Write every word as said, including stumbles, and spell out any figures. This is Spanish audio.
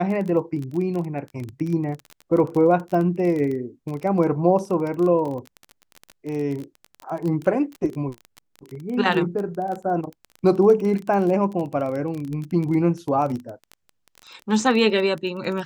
imágenes de los pingüinos en Argentina, pero fue bastante, como que como hermoso verlo eh, enfrente, como que claro. Es verdad, o sea, no, no tuve que ir tan lejos como para ver un, un pingüino en su hábitat. No sabía que había pingüinos,